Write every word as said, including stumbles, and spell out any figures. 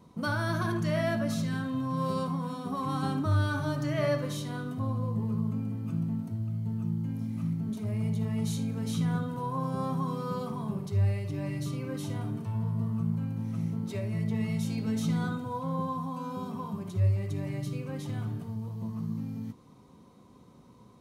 Mahadeva Shambho, Mahadeva Shambho, Jaya Jaya Shiva Shambho, Jaya Jaya Shiva Shambho, Jaya Jaya Shiva Shambho, Jaya Jaya Shiva Shambho.